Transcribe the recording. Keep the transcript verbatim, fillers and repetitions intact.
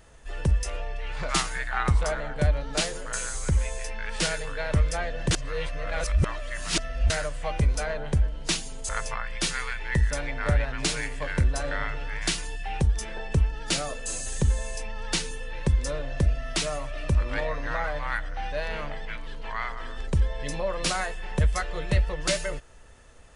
Shawty got a lighter. Shawty got a lighter. Got a fucking lighter. That's how you feel it, nigga. Shawty got a new fucking lighter. Yo. Look. Yo. Immortal life. Damn. Immortal life. If I could live forever.